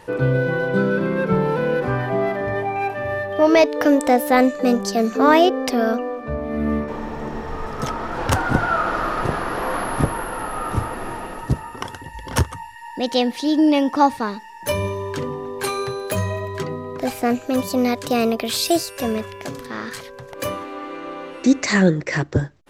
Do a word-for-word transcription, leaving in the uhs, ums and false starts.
Womit kommt das Sandmännchen heute? Mit dem fliegenden Koffer. Das Sandmännchen hat dir eine Geschichte mitgebracht. Die Tarnkappe